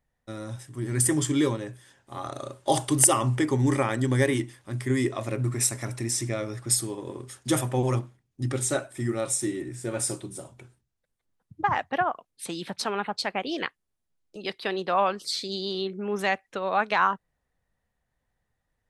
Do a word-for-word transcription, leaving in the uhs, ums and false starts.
eh, se vogliamo- restiamo sul leone, ha otto zampe come un ragno, magari anche lui avrebbe questa caratteristica, questo già fa paura di per sé, figurarsi se avesse otto zampe. Beh, però se gli facciamo una faccia carina, gli occhioni dolci, il musetto a gatto.